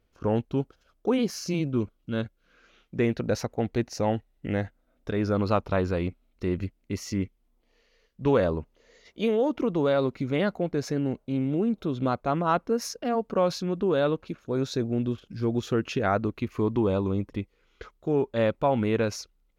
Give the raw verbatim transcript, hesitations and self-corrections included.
pronto, conhecido, né, dentro dessa competição, né, três anos atrás aí teve esse duelo. E um outro duelo que vem acontecendo em muitos mata-matas é o próximo duelo, que foi o segundo jogo sorteado, que foi o duelo entre é, Palmeiras